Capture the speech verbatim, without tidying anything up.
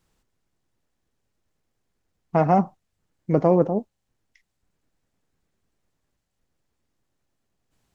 हाँ हाँ, बताओ बताओ।